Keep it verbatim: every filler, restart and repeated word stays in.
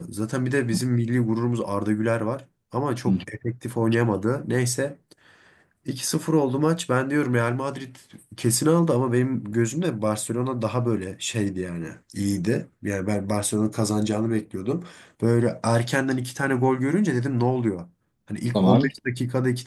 Zaten bir de bizim milli gururumuz Arda Güler var. Ama Hı. çok efektif oynayamadı. Neyse. iki sıfır oldu maç. Ben diyorum Real Madrid kesin aldı ama benim gözümde Barcelona daha böyle şeydi yani. İyiydi. Yani ben Barcelona'nın kazanacağını bekliyordum. Böyle erkenden iki tane gol görünce dedim ne oluyor? Hani ilk Tamam. on beş dakikada iki